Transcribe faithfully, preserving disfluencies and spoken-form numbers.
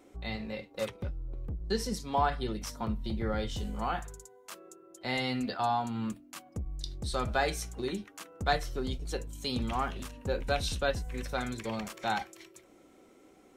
And there, there we go. This is my Helix configuration, right? And um, so basically, basically you can set the theme, right? That, that's just basically the same as going like that.